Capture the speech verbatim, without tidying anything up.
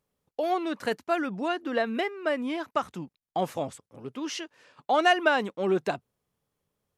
On ne traite pas le bois de la même manière partout. En France, on le touche. En Allemagne, on le tape.